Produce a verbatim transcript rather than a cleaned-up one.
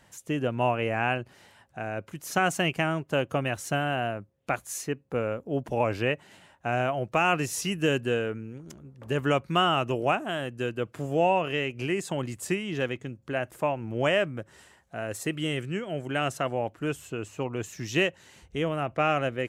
cité de Montréal. Euh, plus de cent cinquante commerçants euh, participent euh, au projet. Euh, on parle ici de, de développement en droit, de, de pouvoir régler son litige avec une plateforme web. Euh, c'est bienvenu. On voulait en savoir plus sur le sujet et on en parle avec